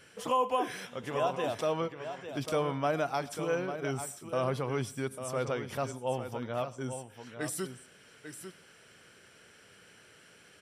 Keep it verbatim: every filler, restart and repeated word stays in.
Schrauber. Okay, ja, ich, glaube, ich glaube, meine aktuell meine ist, da habe ich auch wirklich die letzten zwei Tage krassen Ohren von gehabt, ist,